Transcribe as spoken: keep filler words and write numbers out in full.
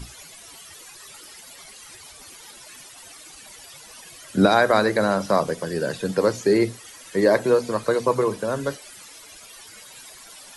لا عيب عليك، انا هساعدك ما تقلقش انت، بس ايه، هي اكل بس محتاجه صبر واهتمام بس.